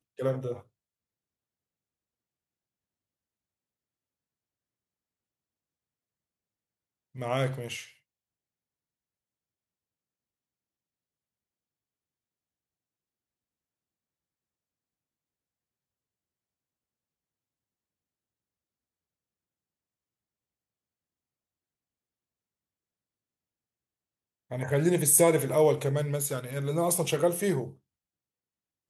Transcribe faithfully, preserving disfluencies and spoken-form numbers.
الكلام ده. معاك ماشي. انا خليني في السعر في الاول كمان، مثلا يعني لان انا اصلا شغال فيهم.